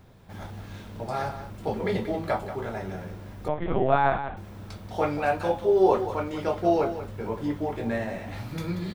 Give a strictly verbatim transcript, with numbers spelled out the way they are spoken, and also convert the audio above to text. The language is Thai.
เพราะว่าผมก็ไม่เห็นผู้กำกับพูดอะไรเลยก็ไม่รู้ว่าคนนั้นเขาพูดคนนี้ก็พูดหรือว่าพี่พูดกันแน่